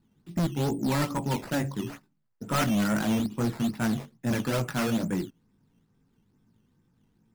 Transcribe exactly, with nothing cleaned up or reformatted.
People wear a couple of cycles, a gardener and employs some plants, and a girl carrying a baby.